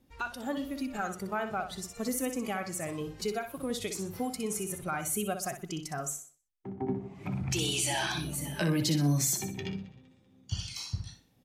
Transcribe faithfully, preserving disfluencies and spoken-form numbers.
Up to one hundred fifty pounds combined vouchers, participating garages only. Geographical restrictions and full T and Cs apply. See website for details. Deezer. Deezer. Originals.